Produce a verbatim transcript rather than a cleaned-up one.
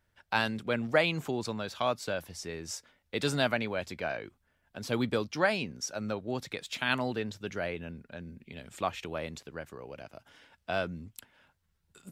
And when rain falls on those hard surfaces, it doesn't have anywhere to go. And so we build drains, and the water gets channeled into the drain and, and you know, flushed away into the river or whatever. Um,